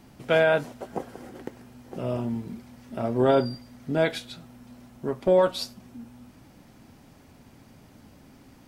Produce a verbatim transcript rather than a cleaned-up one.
bad. Um, I've read mixed reports.